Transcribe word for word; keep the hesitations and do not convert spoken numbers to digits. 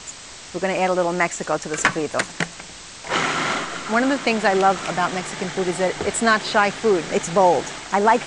We're going to add a little Mexico to the sofrito. One of the things I love about Mexican food is that it's not shy food, it's bold. I like